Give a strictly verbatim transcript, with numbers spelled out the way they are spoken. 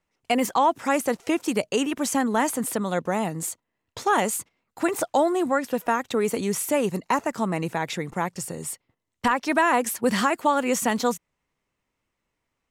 And is all priced at fifty to eighty percent less than similar brands. Plus, Quince only works with factories that use safe and ethical manufacturing practices. Pack your bags with high-quality essentials